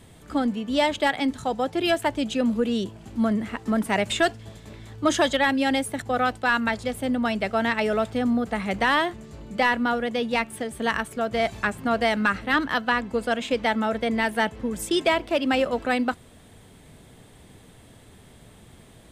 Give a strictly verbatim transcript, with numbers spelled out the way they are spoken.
کاندیدیش در انتخابات ریاست جمهوری منصرف شد، مشاجره میان استخبارات و مجلس نمایندگان ایالات متحده در مورد یک سلسله اسناد محرم و گزارش در مورد نظرپرسی در کریمه اوکراین